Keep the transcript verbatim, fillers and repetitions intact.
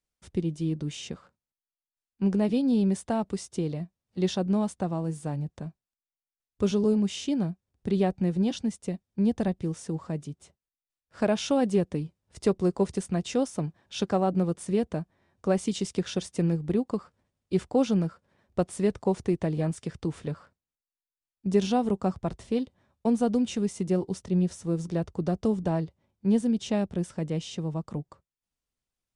впереди идущих. Мгновение и места опустели, лишь одно оставалось занято. Пожилой мужчина, приятной внешности, не торопился уходить. Хорошо одетый, в теплой кофте с начесом шоколадного цвета, классических шерстяных брюках и в кожаных, под цвет кофты итальянских туфлях. Держа в руках портфель, он задумчиво сидел, устремив свой взгляд куда-то вдаль, не замечая происходящего вокруг.